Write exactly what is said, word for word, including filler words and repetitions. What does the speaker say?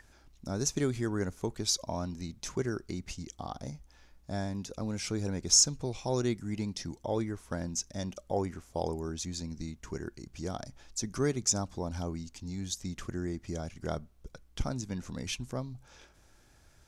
Now this video here we're going to focus on the Twitter A P I, and I'm going to show you how to make a simple holiday greeting to all your friends and all your followers using the Twitter A P I. It's a great example on how you can use the Twitter A P I to grab tons of information from.